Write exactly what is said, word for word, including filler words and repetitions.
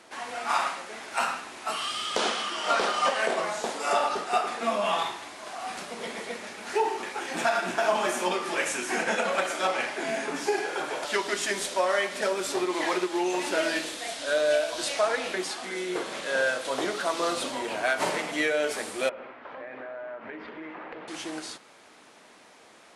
Not on my solar plexus, on my stomach. Kyokushin sparring, tell us a little bit, what are the rules? How are they? Uh, the sparring basically, uh, for newcomers, we have headgears and gloves. And uh, basically, Kyokushin's